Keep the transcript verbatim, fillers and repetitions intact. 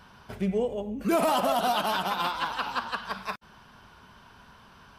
Tapi bohong.